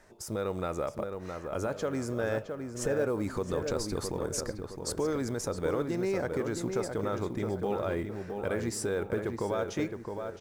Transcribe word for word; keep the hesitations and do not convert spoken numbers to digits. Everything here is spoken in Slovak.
smerom na západ. A začali sme severovýchodnou časťou Slovenska. Spojili sme sa dve rodiny a keďže súčasťou nášho tímu bol aj režisér Peťo Kováčik,